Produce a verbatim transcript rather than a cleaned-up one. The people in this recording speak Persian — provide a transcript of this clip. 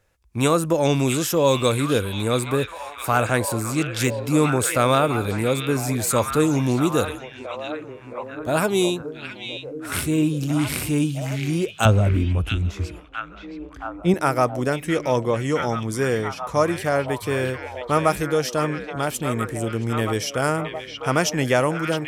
نیاز به آموزش و آگاهی داره، نیاز به فرهنگسازی جدی و مستمر داره، نیاز به زیرساخت‌های عمومی داره. برای همین خیلی خیلی عقبیم ما تو این چیزا. این عقب بودن توی آگاهی و آموزش کاری کرده که من وقتی داشتم متن این اپیزودو می نوشتم همش نگران بودم